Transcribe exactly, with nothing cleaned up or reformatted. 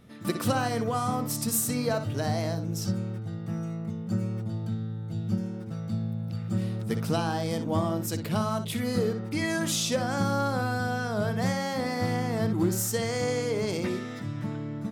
The client wants to see our plans. The client wants a contribution, and we say